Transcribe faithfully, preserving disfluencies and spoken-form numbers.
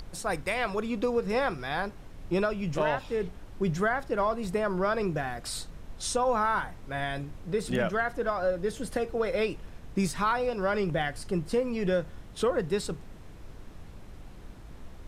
It's like, damn, what do you do with him, man? You know, you drafted, oh. we drafted all these damn running backs so high, man. This yep. we drafted, all, uh, this was takeaway eight. These high-end running backs continue to sort of disappoint.